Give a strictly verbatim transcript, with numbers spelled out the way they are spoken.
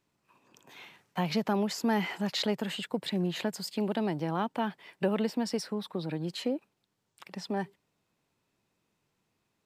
Takže tam už jsme začali trošičku přemýšlet, co s tím budeme dělat a dohodli jsme si schůzku s rodiči, kde jsme